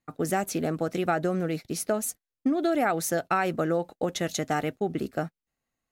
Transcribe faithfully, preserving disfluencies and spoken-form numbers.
Acuzațiile împotriva Domnului Hristos nu doreau să aibă loc o cercetare publică.